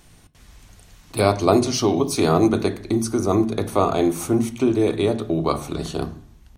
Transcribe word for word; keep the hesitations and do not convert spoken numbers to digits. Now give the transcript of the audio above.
Der Atlantische Ozean bedeckt insgesamt etwa ein Fünftel der Erdoberfläche.